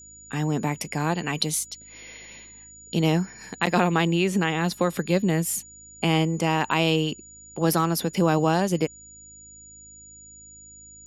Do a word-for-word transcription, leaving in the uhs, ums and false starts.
I went back to God and I just, you know, I got on my knees and I asked for forgiveness. And uh, I was honest with who I was. I did.